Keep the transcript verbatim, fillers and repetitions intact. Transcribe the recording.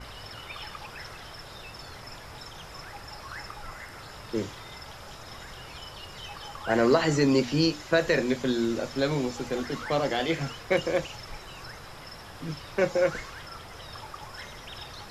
إيه. انا ملاحظ ان في باترن في الافلام والمسلسلات اللي بتتفرج عليها.